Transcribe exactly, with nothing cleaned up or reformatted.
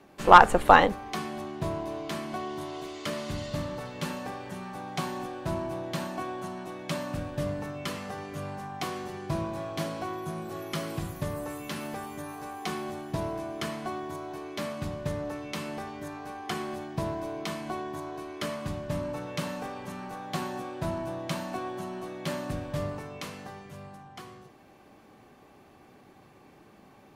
It's lots of fun.